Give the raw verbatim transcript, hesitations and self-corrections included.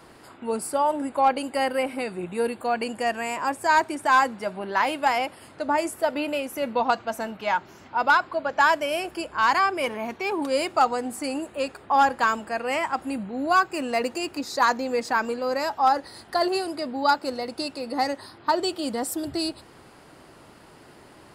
वो song recording कर रहे हैं, वीडियो रिकॉर्डिंग कर रहे हैं, और साथ ही साथ जब वो लाइव आए तो भाई सभी ने इसे बहुत पसंद किया। अब आपको बता दें कि आरा में रहते हुए पवन सिंह एक और काम कर रहे हैं, अपनी बुआ के लड़के की शादी में शामिल हो रहे हैं, और कल ही उनके बुआ के लड़के के घर हल्दी की रस्म थी।